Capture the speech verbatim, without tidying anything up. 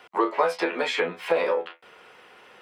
Requested mission failed.